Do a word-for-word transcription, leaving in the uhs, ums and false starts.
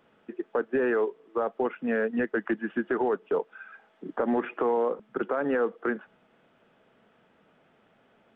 такіх падзеяў за апошнія некалькі дзесяцігоддзяў, таму што Брытанія, в прынцыпе,